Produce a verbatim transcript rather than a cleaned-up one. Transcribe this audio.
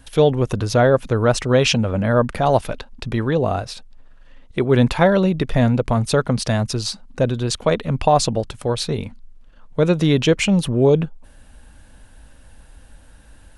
filled with the desire for the restoration of an Arab caliphate, to be realized. It would entirely depend upon circumstances that it is quite impossible to foresee. Whether the Egyptians would